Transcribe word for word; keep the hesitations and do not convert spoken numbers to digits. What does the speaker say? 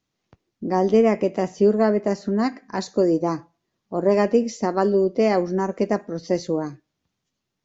Galderak eta ziurgabetasunak asko dira, horregatik zabaldu dute hausnarketa prozesua.